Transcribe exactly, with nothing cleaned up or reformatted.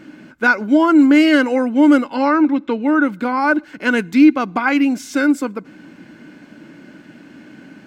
that one man or woman armed with the Word of God and a deep abiding sense of the